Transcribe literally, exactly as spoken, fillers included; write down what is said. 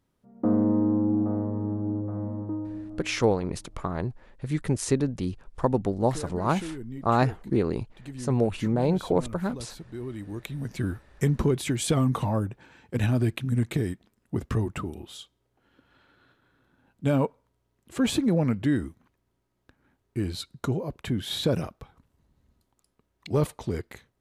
But surely, Mister Pine, have you considered the probable loss of life? I, really, some more humane course, perhaps? Flexibility working with your inputs, your sound card, and how they communicate with Pro Tools. Now, first thing you want to do is go up to Setup, left click,